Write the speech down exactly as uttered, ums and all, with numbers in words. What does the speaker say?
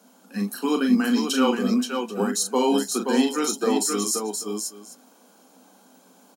including many children, were exposed to dangerous doses